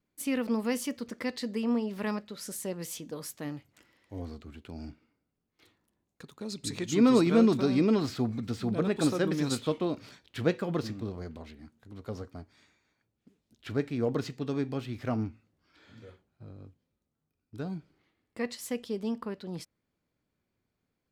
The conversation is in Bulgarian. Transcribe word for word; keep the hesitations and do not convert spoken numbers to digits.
си равновесието, така че да има и времето със себе си да остане. О, задължително. Като каза психичното именно, здраве, именно, това... да, именно да се, да се обърне към себе си, защото човек образ и подобие Божия, както казахме. Човек и образ и подобие Божия и храм. Да. Uh, да. Така че всеки един, който ни